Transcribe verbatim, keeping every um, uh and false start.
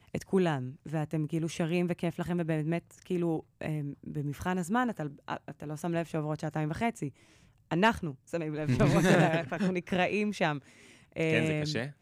את כולם, ואתם כאילו שרים וכיף לכם, ובאמת, כאילו, במבחן הזמן, אתה, אתה לא שם לב שעוברות שעתיים וחצי. אנחנו שמים לב שעוברות, אנחנו נקראים שם. כן, זה קשה.